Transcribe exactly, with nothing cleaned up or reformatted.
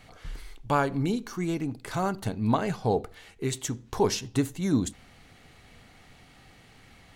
By me creating content, my hope is to push, diffuse,